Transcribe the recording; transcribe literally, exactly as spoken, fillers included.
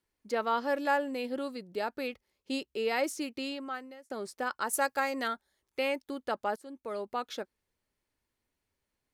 जवाहरलाल नेहरू विद्यापीठ ही AICTE मान्य संस्था आसा काय ना तें तूं तपासून पळोवपाक शकता?